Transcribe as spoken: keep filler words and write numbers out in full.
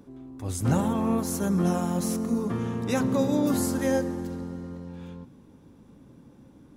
Poznal jsem lásku, jakou svět